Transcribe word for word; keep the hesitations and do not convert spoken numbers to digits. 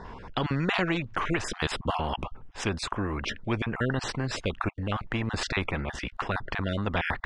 "A Merry Christmas, Bob," said Scrooge, with an earnestness that could not be mistaken as he clapped him on the back.